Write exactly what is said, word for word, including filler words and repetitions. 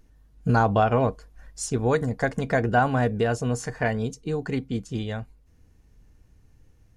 Наоборот, сегодня как никогда мы обязаны сохранить и укрепить ее.